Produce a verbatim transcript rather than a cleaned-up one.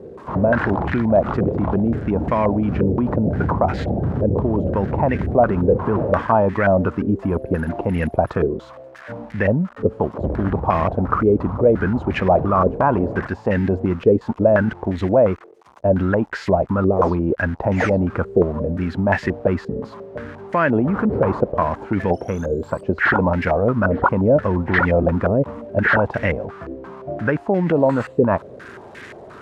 The mantle plume activity beneath the Afar region weakened the crust and caused volcanic flooding that built the higher ground of the Ethiopian and Kenyan plateaus. Then, the faults pulled apart and created grabens which are like large valleys that descend as the adjacent land pulls away, and lakes like Malawi and Tanganyika form in these massive basins. Finally, you can trace a path through volcanoes such as Kilimanjaro, Mount Kenya, Old Duinyo Lengai, and Erta Ale. They formed along a thin axis